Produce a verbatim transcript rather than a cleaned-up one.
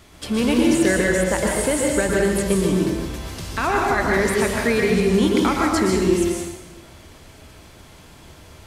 Community service that assists residents in need. Our partners have created unique opportunities